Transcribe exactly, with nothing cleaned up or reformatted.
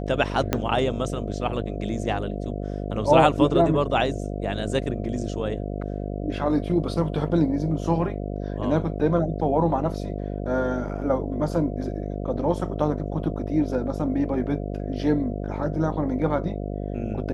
تابع حد معين مثلا بيشرح لك انجليزي على اليوتيوب؟ انا بصراحه اه كنت الفتره دي بعمل برضه عايز يعني اذاكر انجليزي شويه. مش على اليوتيوب بس، انا كنت بحب الانجليزي من صغري، ان انا اه كنت دايما بطوره مع نفسي. آه لو مثلا كدراسه كنت قاعد اجيب كتب كتير، زي مثلا بي باي بيت، جيم، الحاجات دي اللي احنا كنا بنجيبها دي، امم كنت